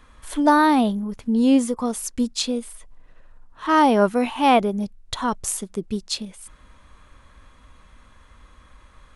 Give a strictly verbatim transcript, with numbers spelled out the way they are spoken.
flying with musical speeches, high overhead in the tops of the beeches.